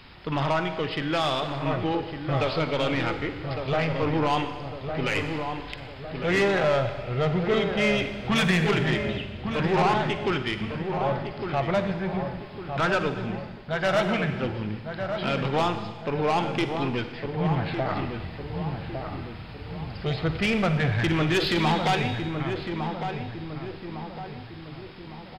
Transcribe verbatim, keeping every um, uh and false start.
तो महारानी कौशल्या उनको दर्शन कराने यहाँ पे प्रभु राम बुलाई। तो ये रघुकुल की कुल देवी, कुल देवी प्रभु राम की कुल देवी। स्थापना किसने की? राजा रघु ने। राजा रघु ने रघु ने भगवान प्रभु राम के पूर्वज थे। तो इसमें तीन मंदिर हैं। तीन मंदिर, श्री महाकाली, तीन मंदिर श्री महाकाली, तीन मंदिर श्री महाकाली।